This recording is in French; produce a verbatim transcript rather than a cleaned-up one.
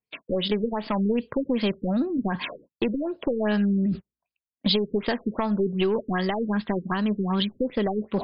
Euh, je les ai rassemblés pour y répondre. Et donc, euh, j'ai fait ça sous forme d'audio, un live Instagram, et j'ai enregistré ce live pour